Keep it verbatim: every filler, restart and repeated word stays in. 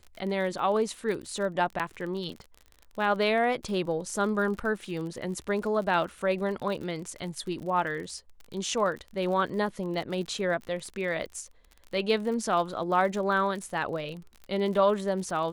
and there is always fruit served up after meat. While they are at table, some burn perfumes and sprinkle about fragrant ointments and sweet waters. In short, they want nothing that may cheer up their spirits. They give themselves a large allowance that way, and indulge themselves